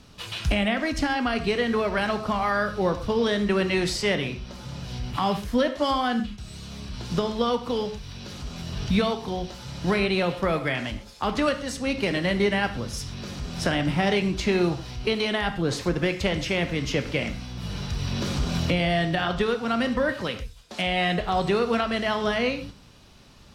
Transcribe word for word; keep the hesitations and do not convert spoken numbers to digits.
And every time I get into a rental car or pull into a new city, I'll flip on the local yokel radio programming. I'll do it this weekend in Indianapolis. So I'm heading to Indianapolis for the Big Ten championship game. And I'll do it when I'm in Berkeley. And I'll do it when I'm in L A